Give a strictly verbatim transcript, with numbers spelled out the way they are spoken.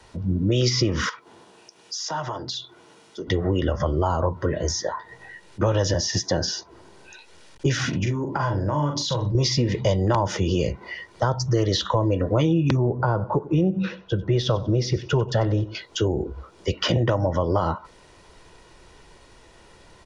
submissive servants to the will of Allah Rabbul Izzah. Brothers and sisters, if you are not submissive enough here, that day is coming when you are going to be submissive totally to the kingdom of Allah.